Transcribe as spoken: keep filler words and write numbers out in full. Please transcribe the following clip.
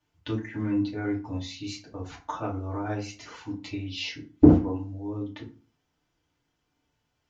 Documentary consists of colorized footage from world